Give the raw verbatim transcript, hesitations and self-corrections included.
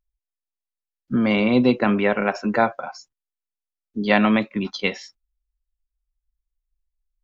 Me he de cambiar las gafas. Ya no me clichés.